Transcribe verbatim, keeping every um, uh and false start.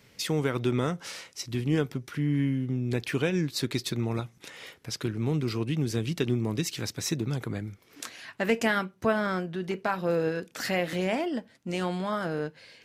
Vers demain, c'est devenu un peu plus naturel ce questionnement-là, parce que le monde d'aujourd'hui nous invite à nous demander ce qui va se passer demain quand même. Avec un point de départ euh, très réel, néanmoins euh,